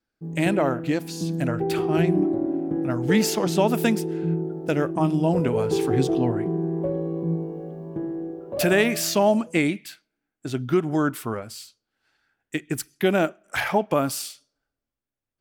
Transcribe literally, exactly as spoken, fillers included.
and our gifts and our time and our resources, all the things that are on loan to us for his glory. Today, Psalm eight is a good word for us. It's going to help us